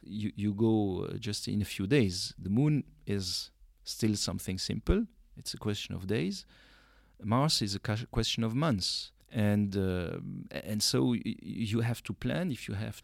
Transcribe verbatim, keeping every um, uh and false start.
you, you go uh, just in a few days. The moon is still something simple. It's a question of days. Mars is a ca- question of months. And uh, and so y- you have to plan if you have